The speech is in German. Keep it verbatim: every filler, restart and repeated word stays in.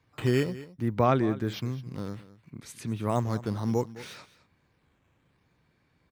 Okay, die Bali Edition. Äh, ist ziemlich warm heute in Hamburg.